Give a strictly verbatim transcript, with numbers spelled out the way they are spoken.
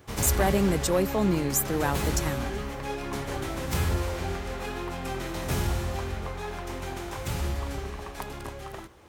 spreading the joyful news throughout the town.